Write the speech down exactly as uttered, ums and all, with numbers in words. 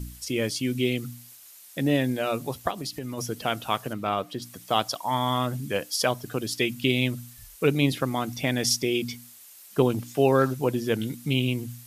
C S U game. And then uh, we'll probably spend most of the time talking about just the thoughts on the South Dakota State game, what it means for Montana State going forward. What does it mean